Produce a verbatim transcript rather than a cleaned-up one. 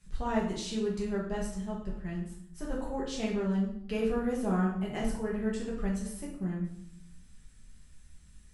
replied that she would do her best to help the prince. So the court chamberlain gave her his arm and escorted her to the prince's sick room.